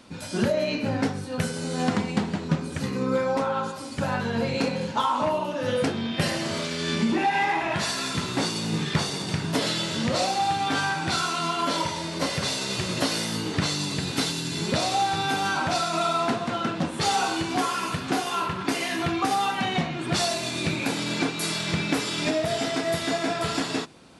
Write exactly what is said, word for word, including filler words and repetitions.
Lay down to play, cigarette watch profanity, I hold it, yeah! Oh no! Oh, someone talk in the morning's late, yeah!